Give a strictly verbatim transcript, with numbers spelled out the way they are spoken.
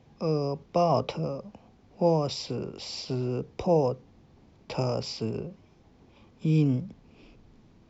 About was sports in